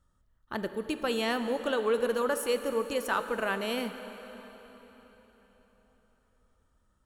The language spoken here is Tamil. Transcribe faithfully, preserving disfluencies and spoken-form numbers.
அந்த குட்டி பையன் மூக்குல ஒழுகிறதோட சேர்த்து ரொட்டியை சாப்பிடுறானே.